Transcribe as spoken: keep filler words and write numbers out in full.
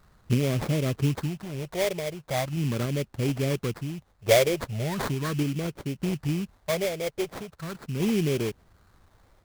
હું આશા રાખું છું કે એકવાર મારી કારની મરામત થઈ જાય પછી ગેરેજ મોં સેવા બિલમાં ખેતીથી અને અનપેક્ષિત ખર્ચ નહીં ઉમેરે.